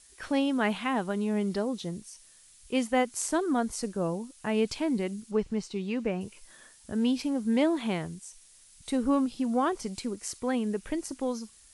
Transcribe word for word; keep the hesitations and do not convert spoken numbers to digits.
claim I have on your indulgence is that some months ago I attended, with Mister Ewbank, a meeting of mill hands, to whom he wanted to explain the principles